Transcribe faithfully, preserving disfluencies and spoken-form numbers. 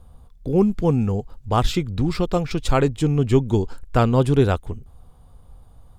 কোন পণ্য বার্ষিক দুই শতাংশ ছাড়ের জন্য যোগ্য, তা নজরে রাখুন।